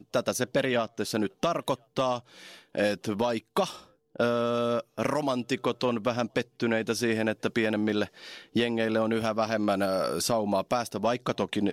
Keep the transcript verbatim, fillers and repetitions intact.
tätä se periaatteessa nyt tarkoittaa, että vaikka Öö, romantikot on vähän pettyneitä siihen, että pienemmille jengeille on yhä vähemmän öö, saumaa päästä, vaikka toki